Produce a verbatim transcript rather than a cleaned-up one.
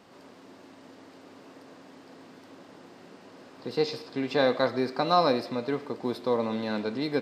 То есть я сейчас отключаю каждый из каналов и смотрю, в какую сторону мне надо двигаться.